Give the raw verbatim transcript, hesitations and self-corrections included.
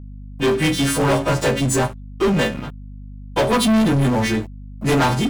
depuis qu'ils font leur pasta pizza eux-mêmes, pour continuer de mieux manger. Dès mardi,